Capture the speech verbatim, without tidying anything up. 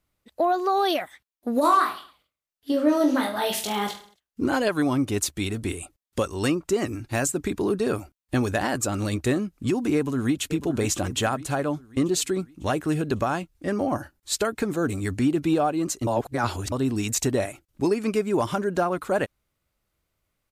or a lawyer. Why? You ruined my life, Dad. Not everyone gets B two B, but LinkedIn has the people who do. And with ads on LinkedIn, you'll be able to reach people based on job title, industry, likelihood to buy, and more. Start converting your B two B audience into quality leads today. We'll even give you a one hundred dollars credit.